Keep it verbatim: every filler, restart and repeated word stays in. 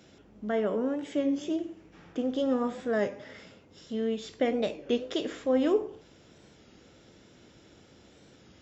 buy your own fancy, thinking of like he will spend that ticket for you.